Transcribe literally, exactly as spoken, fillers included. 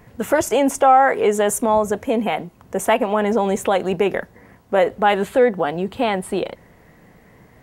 The first instar is as small as a pinhead. The second one is only slightly bigger, but by the third one you can see it.